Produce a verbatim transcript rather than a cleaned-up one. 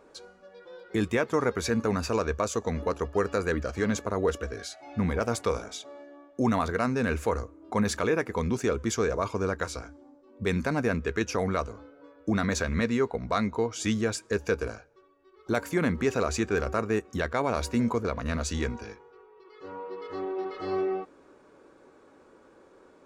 El teatro representa una sala de paso con cuatro puertas de habitaciones para huéspedes, numeradas todas. Una más grande en el foro, con escalera que conduce al piso de abajo de la casa. Ventana de antepecho a un lado. Una mesa en medio con banco, sillas, etcétera. La acción empieza a las siete de la tarde y acaba a las cinco de la mañana siguiente.